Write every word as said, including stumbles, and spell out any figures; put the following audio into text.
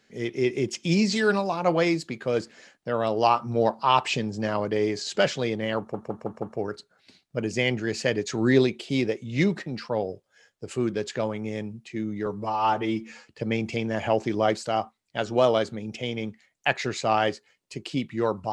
It, it, it's easier in a lot of ways because there are a lot more options nowadays, especially in airports. But as Andrea said, it's really key that you control the food that's going into your body to maintain that healthy lifestyle, as well as maintaining exercise to keep your body